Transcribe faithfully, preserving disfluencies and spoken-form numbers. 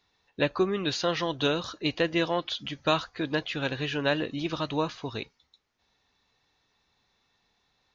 La commune de Saint-Jean-d'Eure est adhérente du parc naturel régional Livradois-Forêt.